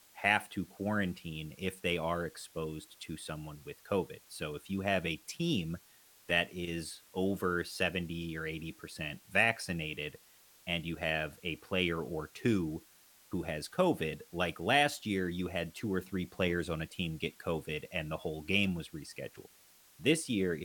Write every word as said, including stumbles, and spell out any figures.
have to quarantine if they are exposed to someone with COVID. So if you have a team that is over seventy or eighty percent vaccinated and you have a player or two who has COVID, like last year, you had two or three players on a team get COVID and the whole game was rescheduled. This year,